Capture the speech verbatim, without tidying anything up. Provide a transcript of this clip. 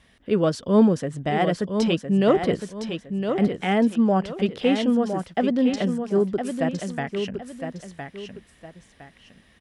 It was almost as bad as a take notice, and Anne's mortification was as evident as Gilbert's satisfaction.